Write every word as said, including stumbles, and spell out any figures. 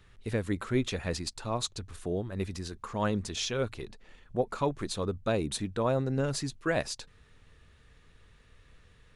If every creature has his task to perform, and if it is a crime to shirk it, what culprits are the babes who die on the nurse's breast?